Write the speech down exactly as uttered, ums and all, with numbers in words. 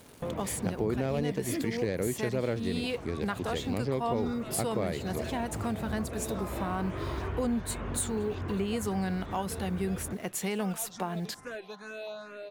Na pojednávanie totiž prišli aj rodičia zavraždených, Josef Kuciak s manželkou, ako aj Sicherheitskonferenz bist du gefahren und zu Lesungen aus deinem jüngsten Erzählungsband.